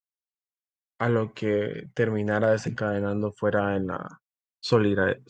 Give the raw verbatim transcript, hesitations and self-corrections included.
a lo que terminara desencadenando fuera en la solidar-